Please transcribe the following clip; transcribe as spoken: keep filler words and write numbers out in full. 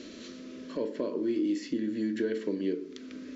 How far away is Hillview Drive from here